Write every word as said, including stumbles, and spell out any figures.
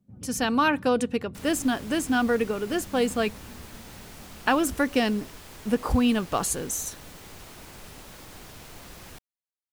to San Marco to pick up this nu- this number to go to this place. Like, I was freaking the queen of buses.